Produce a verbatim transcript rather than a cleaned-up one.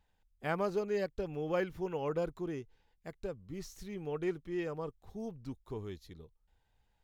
অ্যামাজনে একটা mobile phone order করে একটা বিশ্রী মডেল পেয়ে আমার খুব দুঃখ হয়েছিল।